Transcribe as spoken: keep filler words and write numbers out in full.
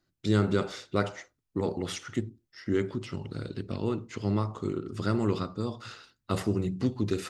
Bien, bien. Là, tu lors lorsque tu écoutes genre la les paroles, tu remarques que vraiment le rappeur a fourni beaucoup d'efforts